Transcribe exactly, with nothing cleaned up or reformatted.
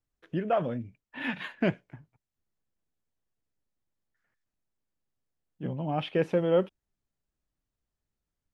Filho da mãe. Eu não acho que essa é a melhor.